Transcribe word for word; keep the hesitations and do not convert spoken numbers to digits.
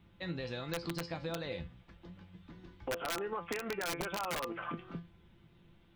¿Desde dónde escuchas Café Olé? Pues ahora mismo estoy en Villaviciosa de Odón.